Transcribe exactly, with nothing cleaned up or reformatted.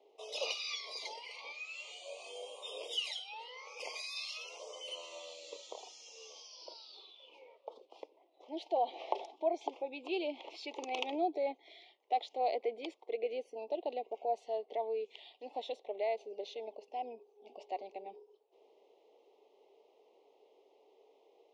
Ну что, поросль победили в считанные минуты, так что этот диск пригодится не только для покоса травы, но хорошо справляется с большими кустами и кустарниками.